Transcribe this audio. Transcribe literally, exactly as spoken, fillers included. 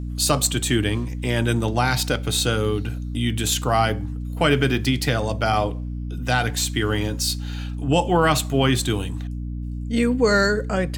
substituting. And in the last episode, you described quite a bit of detail about that experience. What were us boys doing? You were a